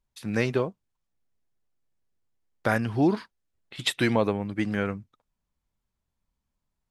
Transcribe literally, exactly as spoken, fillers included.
Şimdi neydi o? Ben Hur. Hiç duymadım onu, bilmiyorum.